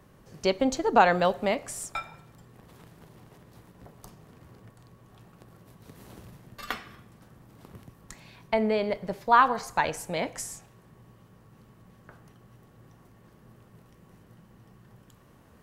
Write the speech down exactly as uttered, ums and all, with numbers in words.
Dip into the buttermilk mix. And then the flour spice mix.